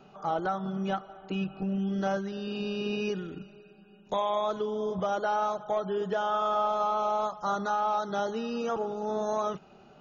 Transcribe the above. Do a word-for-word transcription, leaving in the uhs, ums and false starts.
अलम यअतिकुम नज़ीर क़ालू बला क़द जाअना नज़ीरुन